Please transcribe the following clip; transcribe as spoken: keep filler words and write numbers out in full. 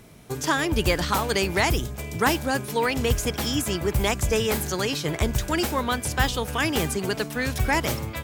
Time to get holiday ready. Right Rug Flooring makes it easy with next day installation and twenty-four month special financing with approved credit.